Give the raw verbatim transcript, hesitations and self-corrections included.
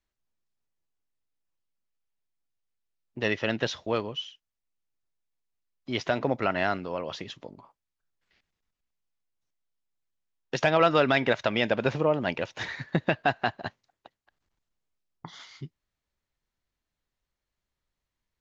de diferentes juegos y están como planeando o algo así, supongo. Están hablando del Minecraft también. ¿Te apetece probar el Minecraft?